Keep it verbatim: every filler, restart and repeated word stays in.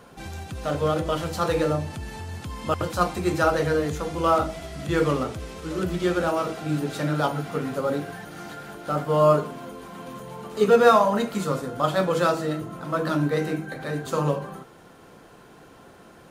তারপর আমি বাসার ছাদে গেলাম, বাসার ছাদ থেকে যা দেখা যায় সবগুলা ভিডিও করলাম, ওইগুলো ভিডিও করে আমার ইউটিউব চ্যানেলে আপলোড করে দিতে পারি। তারপর এইভাবে অনেক কিছু আছে, বাসায় বসে আছে আমার গান গাইতে একটা ইচ্ছা হলো,